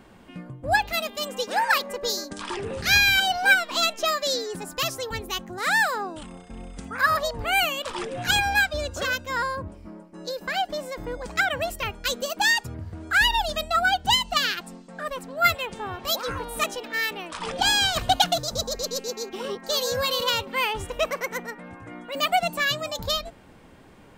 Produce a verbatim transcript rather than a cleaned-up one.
What kind of things do you like to be? I love anchovies, especially ones that glow. Oh, he purred. I love you, Jacko. Eat five pieces of fruit without a restart. I did that? I didn't even know I did that. Oh, that's wonderful. Thank you for such an honor. Yay! Kitty went in head first. Remember the time when the kitten...